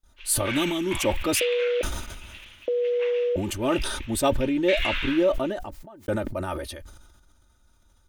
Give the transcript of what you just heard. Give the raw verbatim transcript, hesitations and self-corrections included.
સરનામાનું ચોક્કસ ગૂંચવણ મુસાફરીને અપ્રિય અને અપમાનજનક બનાવે છે.